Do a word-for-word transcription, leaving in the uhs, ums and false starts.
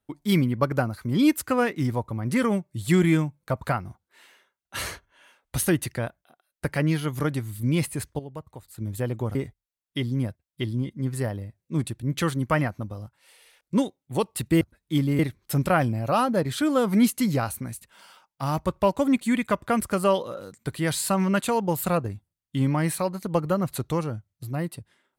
имени Богдана Хмельницкого и его командиру Юрию Капкану. Постойте-ка, так они же вроде вместе с полуботковцами взяли город. И, или нет? Или не, не взяли? Ну, типа, ничего же непонятно было. Ну, вот теперь или Центральная Рада решила внести ясность. А подполковник Юрий Капкан сказал, так я же с самого начала был с Радой. И мои солдаты-богдановцы тоже, знаете.